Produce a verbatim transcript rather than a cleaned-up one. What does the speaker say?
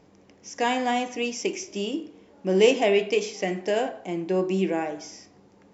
Skyline three sixty Malay Heritage Centre and Dobbie Rise